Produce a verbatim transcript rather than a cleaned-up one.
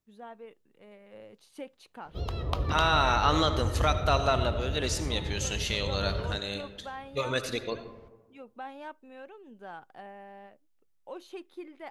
güzel bir e, çiçek çıkar. Ha, anladım. Fraktallarla böyle resim mi yapıyorsun şey olarak Yok hani yok ben geometrik ol. yapmıyorum. Yok ben yapmıyorum da e, o şekilde